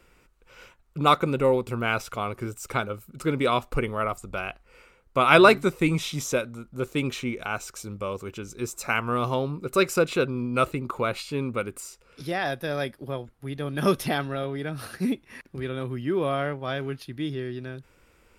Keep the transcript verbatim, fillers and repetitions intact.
knock on the door with her mask on because it's kind of it's going to be off-putting right off the bat. But I like the thing she said, the, the thing she asks in both, which is, is Tamara home? It's like such a nothing question, but it's... Yeah, they're like, well, we don't know Tamara. We don't we don't know who you are. Why would she be here, you know?